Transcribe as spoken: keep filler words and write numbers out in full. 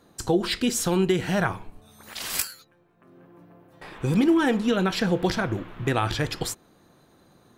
Zkoušky sondy Hera. V minulém díle našeho pořadu byla řeč o